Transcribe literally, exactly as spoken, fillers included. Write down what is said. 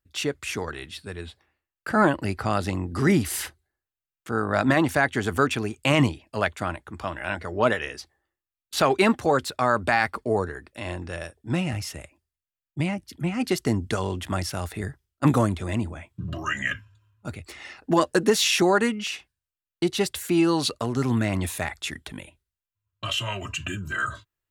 chip shortage that is currently causing grief for uh, manufacturers of virtually any electronic component. I don't care what it is. So imports are back ordered. And uh, may I say, may I, may I just indulge myself here? I'm going to anyway. Bring it. Okay. Well, this shortage, it just feels a little manufactured to me. I saw what you did there.